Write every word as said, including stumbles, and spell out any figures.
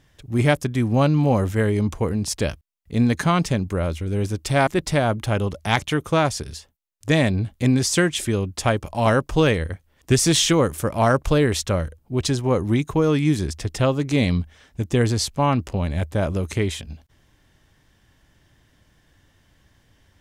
We have to do one more very important step. In the content browser, there is a tab, the tab titled Actor Classes. Then, in the search field, type R Player. This is short for R Player Start, which is what Recoil uses to tell the game that there is a spawn point at that location.